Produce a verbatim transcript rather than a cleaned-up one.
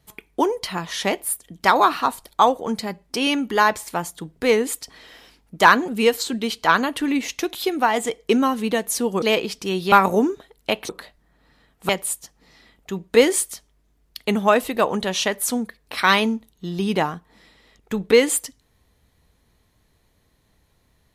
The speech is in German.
unterschätzt, dauerhaft auch unter dem bleibst, was du bist, dann wirfst du dich da natürlich stückchenweise immer wieder zurück. Erkläre ich dir jetzt, warum? Jetzt, du bist in häufiger Unterschätzung kein Leader. Du bist